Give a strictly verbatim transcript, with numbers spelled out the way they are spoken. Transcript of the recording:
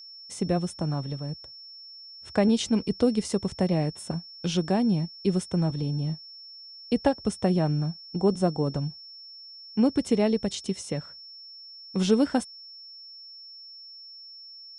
себя восстанавливает. В конечном итоге все повторяется – сжигание и восстановление. И так постоянно, год за годом. Мы потеряли почти всех. В живых осталось